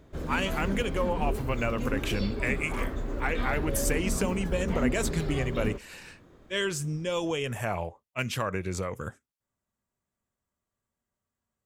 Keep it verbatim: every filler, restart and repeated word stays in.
I, I'm going to go off of another prediction. I, I, I would say Sony, Ben, but I guess it could be anybody. There's no way in hell Uncharted is over.